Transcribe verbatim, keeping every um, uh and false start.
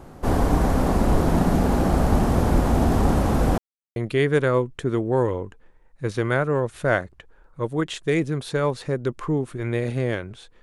and gave it out to the world as a matter of fact, of which they themselves had the proof in their hands,